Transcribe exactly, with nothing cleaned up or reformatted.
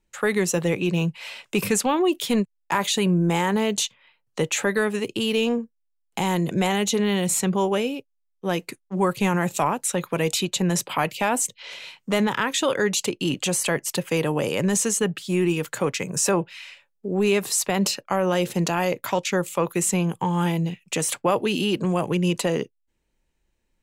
triggers of their eating. Because when we can actually manage the trigger of the eating and manage it in a simple way, like working on our thoughts, like what I teach in this podcast, then the actual urge to eat just starts to fade away. And this is the beauty of coaching. So we have spent our life in diet culture focusing on just what we eat and what we need to